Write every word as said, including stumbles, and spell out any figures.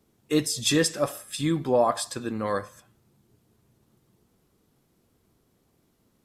It's just a few blocks to the north.